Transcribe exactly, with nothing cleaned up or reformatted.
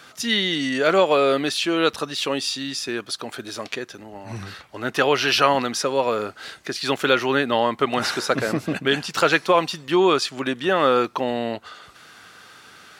Si, alors, euh, messieurs, la tradition ici, c'est parce qu'on fait des enquêtes, nous, on, mmh. on interroge les gens, on aime savoir euh, qu'est-ce qu'ils ont fait la journée. Non, un peu moins que ça quand même. Mais une petite trajectoire, une petite bio, euh, si vous voulez bien, euh, qu'on...